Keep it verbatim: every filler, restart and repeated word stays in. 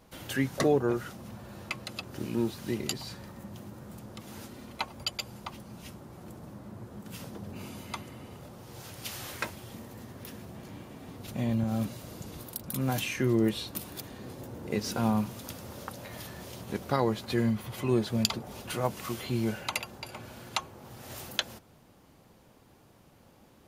three quarter to lose this. And uh, I'm not sure it's, it's um, the power steering fluid is going to drop through here.